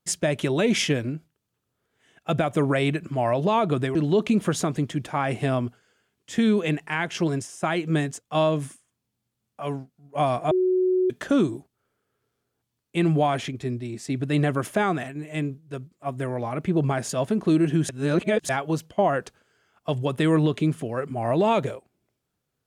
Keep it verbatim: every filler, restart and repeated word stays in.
speculation about the raid at Mar-a-Lago. They were looking for something to tie him to an actual incitement of a, uh, a coup in Washington, D C, but they never found that. And, and the, uh, there were a lot of people, myself included, who said that was part of what they were looking for at Mar-a-Lago.